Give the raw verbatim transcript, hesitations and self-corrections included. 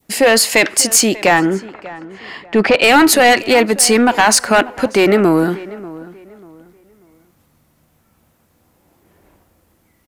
Føres fem til ti gange. Du kan eventuelt hjælpe til med rask hånd på denne måde.